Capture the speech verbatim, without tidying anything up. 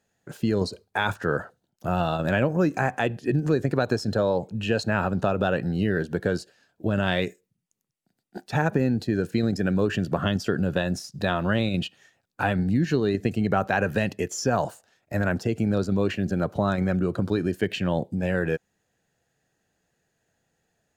feels after. Um, and I don't really, I, I didn't really think about this until just now. I haven't thought about it in years, because when I tap into the feelings and emotions behind certain events downrange, I'm usually thinking about that event itself. And then I'm taking those emotions and applying them to a completely fictional narrative.